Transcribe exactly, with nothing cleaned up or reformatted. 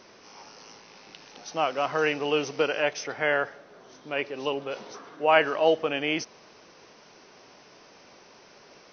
It's not going to hurt him to lose a bit of extra hair, make it a little bit wider open and easy.